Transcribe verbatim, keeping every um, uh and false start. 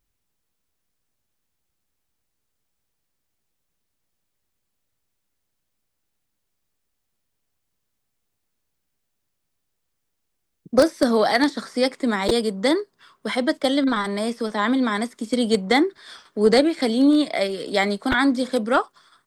بص، هو انا شخصيه اجتماعيه جدا، واحب اتكلم مع الناس واتعامل مع ناس كتير جدا. وده بيخليني آه، يعني يكون عندي خبره